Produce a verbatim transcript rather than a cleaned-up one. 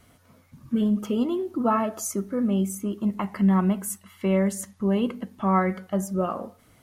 Maintaining white supremacy in economic affairs played a part as well.